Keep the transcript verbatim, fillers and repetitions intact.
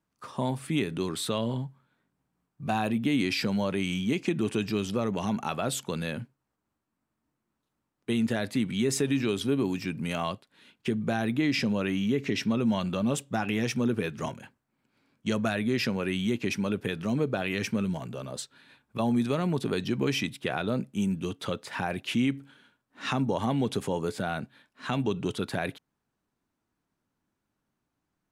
کافیه درسا برگه شماره یک دوتا جزوه رو با هم عوض کنه. به این ترتیب یه سری جزوه به وجود میاد که برگه شماره یکش مال مانداناست، بقیهش مال پدرامه، یا برگه شماره یکش مال پدرامه، بقیهش مال مانداناست. و امیدوارم متوجه باشید که الان این دوتا ترکیب هم با هم متفاوتن، هم با دوتا ترکیب